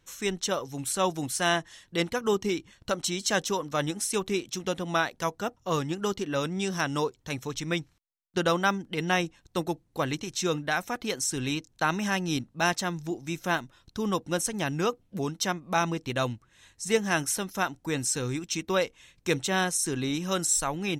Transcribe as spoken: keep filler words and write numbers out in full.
phiên chợ vùng sâu, vùng xa đến các đô thị, thậm chí trà trộn vào những siêu thị, trung tâm thương mại cao cấp ở những đô thị lớn như Hà Nội, Thành phố Hồ Chí Minh. Từ đầu năm đến nay, Tổng cục Quản lý Thị trường đã phát hiện xử lý tám mươi hai nghìn ba trăm vụ vi phạm, thu nộp ngân sách nhà nước bốn trăm ba mươi tỷ đồng. Riêng hàng xâm phạm quyền sở hữu trí tuệ, kiểm tra xử lý hơn sáu nghìn